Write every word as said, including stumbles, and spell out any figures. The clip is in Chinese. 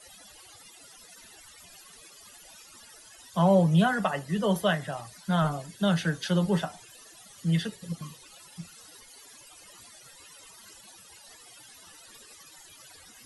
哦，你要是把鱼都算上，那那是吃的不少。你是